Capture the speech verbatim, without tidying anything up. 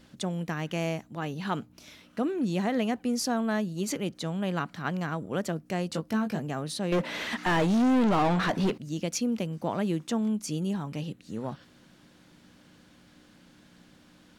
重大嘅遺憾。咁而喺另一邊廂咧，以色列總理納坦雅胡咧就繼續加強游說誒、呃、伊朗核協議嘅簽訂國咧要終止呢項嘅協議。